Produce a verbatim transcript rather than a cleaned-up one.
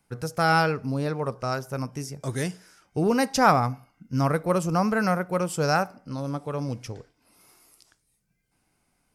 ahorita está muy alborotada esta noticia. Ok. Hubo una chava, no recuerdo su nombre, no recuerdo su edad, no me acuerdo mucho, güey.